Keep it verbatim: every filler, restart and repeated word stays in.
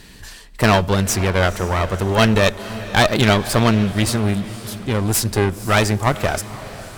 kind of all blends together after a while. But the one that, I, you know, someone recently, you know, listened to Rising podcast,